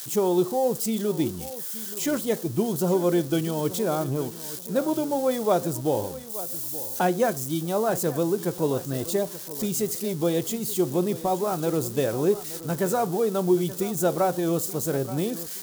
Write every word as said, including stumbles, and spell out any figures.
Чого лихого в цій людині? Що ж, як дух заговорив до нього, чи ангел? Не будемо воювати з Богом. А як здійнялася велика колотнеча, Тисяцький, боячись, щоб вони Павла не роздерли, наказав воїнам увійти, забрати його спосеред них